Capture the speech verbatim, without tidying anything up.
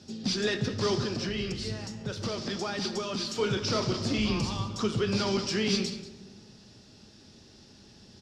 Led to broken dreams. Yeah. That's probably why the world is full of troubled teens. Uh-huh. Cause with no dreams.